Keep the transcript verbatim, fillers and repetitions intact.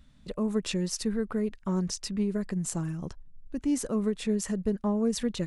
overtures to her great aunt to be reconciled, but these overtures had been always rejected.